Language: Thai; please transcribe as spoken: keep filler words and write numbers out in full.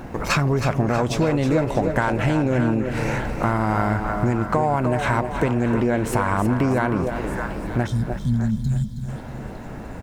ทางบริษัทของเราช่วยในเรื่องของการให้เงินเงินก้อนนะครับเป็นเงินเดือนสามเดือนนะครับ